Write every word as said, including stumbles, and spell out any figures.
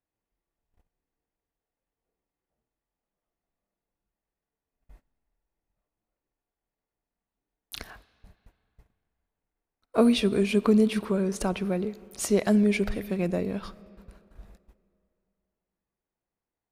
Ah oui, je, je connais du coup euh, Stardew Valley. C'est un de mes jeux préférés d'ailleurs.